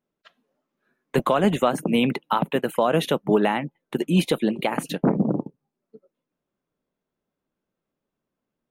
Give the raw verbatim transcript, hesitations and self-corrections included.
The college was named after the Forest of Bowland to the east of Lancaster.